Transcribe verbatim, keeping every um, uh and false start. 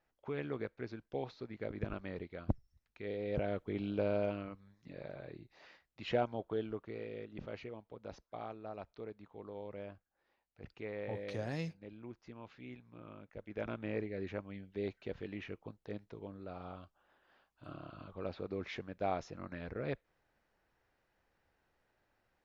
quello che ha preso il posto di Capitan America, che era quel, eh, diciamo, quello che gli faceva un po' da spalla l'attore di colore, Ok. perché nell'ultimo film eh, Capitan America, diciamo, invecchia felice e contento con la, eh, con la sua dolce metà, se non erro, e